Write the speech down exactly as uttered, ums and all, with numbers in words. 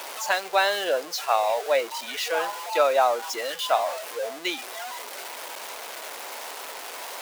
参观人潮未提升，就要减少人力。